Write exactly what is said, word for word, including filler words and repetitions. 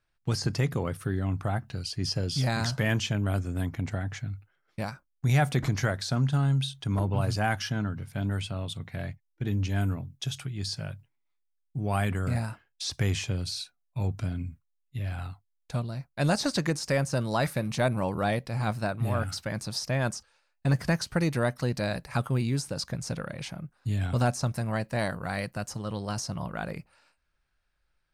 What's the takeaway for your own practice? He says yeah. expansion rather than contraction. Yeah. We have to contract sometimes to mobilize mm-hmm. action or defend ourselves, okay. But in general, just what you said, wider, yeah. spacious, open, yeah. Totally. And that's just a good stance in life in general, right? To have that more yeah. expansive stance. And it connects pretty directly to how can we use this consideration? Yeah. Well, that's something right there, right? That's a little lesson already.